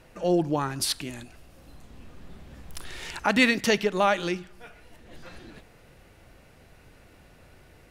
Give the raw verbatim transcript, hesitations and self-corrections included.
old wineskin. I didn't take it lightly.